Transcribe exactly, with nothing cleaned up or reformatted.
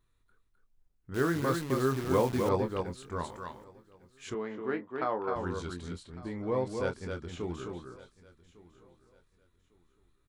Very muscular, well-developed, and strong, showing great power of resistance and being well set into the shoulders.